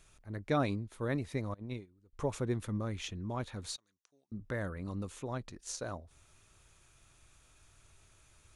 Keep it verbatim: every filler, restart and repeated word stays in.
And again, for anything I knew, the proffered information might have some important bearing on the flight itself.